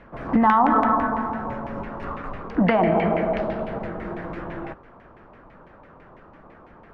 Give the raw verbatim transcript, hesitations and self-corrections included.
Now, then.